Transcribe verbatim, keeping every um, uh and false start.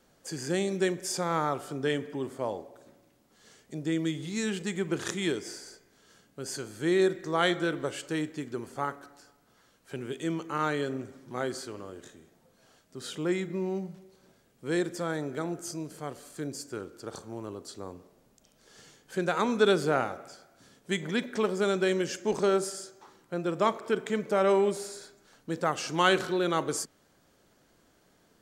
zu sehen dem Zar von dem pur Volk, in dem er jirstige Begiers, wenn sie wird leider bestätigt dem Fakt, von wir im Eien meißen euch. Das Leben wird sein ganzen verfinstert, Rachmona Litzlan. Von der anderen Seite, wie glücklich sind die Spuches, wenn der Doktor kommt heraus mit einem Schmeichel in einer Beziehung.